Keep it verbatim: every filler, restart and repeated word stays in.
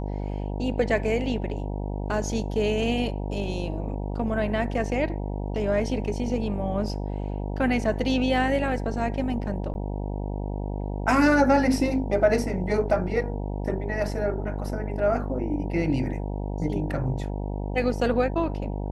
y pues ya quedé libre. Así que, eh, como no hay nada que hacer, te iba a decir que si seguimos con esa trivia de la vez pasada que me encantó. Ah, dale, sí, me parece. Yo también terminé de hacer algunas cosas de mi trabajo y quedé libre. Me Sí. tinca mucho. ¿Te gustó el juego o qué?